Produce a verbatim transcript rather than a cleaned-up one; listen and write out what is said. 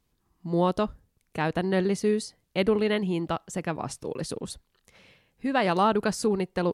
Muoto, käytännöllisyys, edullinen hinta sekä vastuullisuus. Hyvä ja laadukas suunnittelu